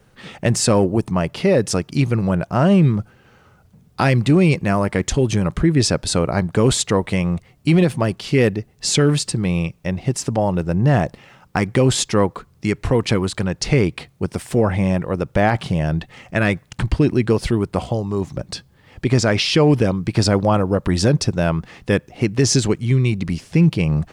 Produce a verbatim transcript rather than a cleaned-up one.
And so with my kids, like even when I'm, I'm doing it now, like I told you in a previous episode, I'm ghost stroking. Even if my kid serves to me and hits the ball into the net, I ghost stroke the approach I was going to take with the forehand or the backhand, and I completely go through with the whole movement because I show them, because I want to represent to them that, hey, this is what you need to be thinking